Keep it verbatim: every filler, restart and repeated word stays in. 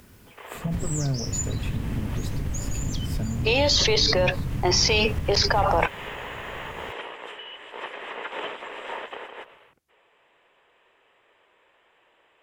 From the railway station in the distance came the sound. E is Fisker and C is Kapper.